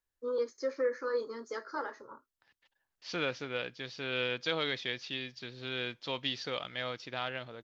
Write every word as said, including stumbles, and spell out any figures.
你就是说已经结课了是吗？是的，是的，就是最后一个学期只是做毕设，没有其他任何的